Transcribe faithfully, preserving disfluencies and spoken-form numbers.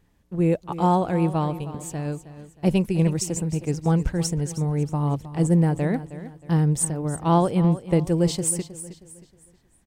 We all are evolving, so I think the universe doesn't think as one person is more evolved as another. Um, so we're all in the delicious